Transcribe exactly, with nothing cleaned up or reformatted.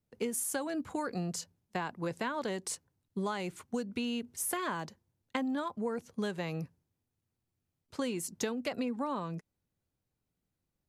is so important that without it, life would be sad and not worth living. Please don't get me wrong.